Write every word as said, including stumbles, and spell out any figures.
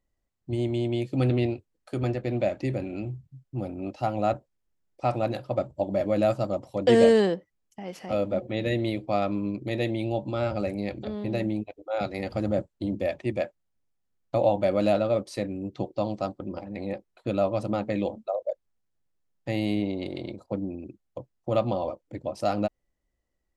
มีมีมีคือมันจะมีคือมันจะเป็นแบบที่เหมือนเหมือนทางรัฐภาครัฐเนี่ยเขาแบบออกแบบไว้แล้วสำหรับคนเออที่แบบใช่ใช่เออแบบไม่ได้มีความไม่ได้มีงบมากอะไรเงี้ยแบอืบไม่ได้มีมเงินมากอะไรเงี้ยเขาจะแบบมีแบบที่แบบเขาออกแบบไว้แล้วแล้วก็แบบเซ็นถูกต้องตามกฎหมายอย่างเงี้ยคือเราก็สามารถไปโหลดเราแบบให้คนผู้รับเหมาแบบไปก่อสร้างได้